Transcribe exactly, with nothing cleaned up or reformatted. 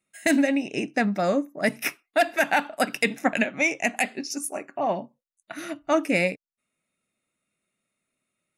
And then he ate them both, like, without, like, in front of me. And I was just like, oh, okay.